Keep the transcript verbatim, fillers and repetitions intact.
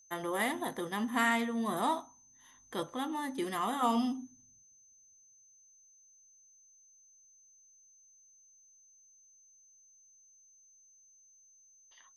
Anh đoán là từ năm hai luôn rồi á. Cực lắm á, chịu nổi không?